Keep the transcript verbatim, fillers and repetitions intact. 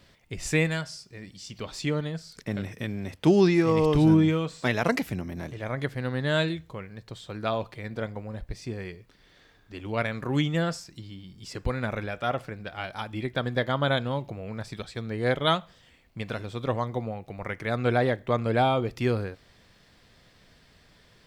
escenas eh, y situaciones. En, en estudios. En estudios. En... El arranque es fenomenal. El arranque es fenomenal, con estos soldados que entran como una especie de, de lugar en ruinas y, y se ponen a relatar frente a, a, directamente a cámara, ¿no? Como una situación de guerra, mientras los otros van como, como recreándola y actuándola, vestidos de...